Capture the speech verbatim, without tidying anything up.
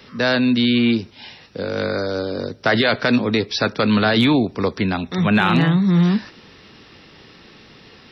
dan ditajakan uh, oleh Persatuan Melayu Pulau Pinang Pemenang. Mm-hmm.